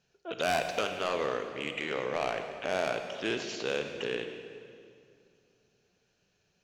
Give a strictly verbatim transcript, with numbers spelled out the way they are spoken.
that another meteorite had descended.